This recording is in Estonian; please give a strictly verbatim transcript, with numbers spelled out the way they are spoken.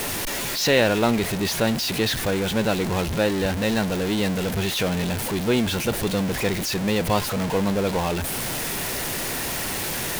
Seejärel langeti distantsi keskpaigas medali kohalt välja neljandale viiendale positsioonile, kuid võimsad lõputõmbed kergitasid meie paatkonna kolmandale kohale.